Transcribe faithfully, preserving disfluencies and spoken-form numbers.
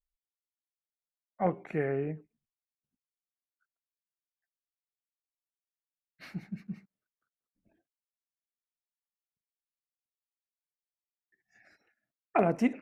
Ok. Allora, ti,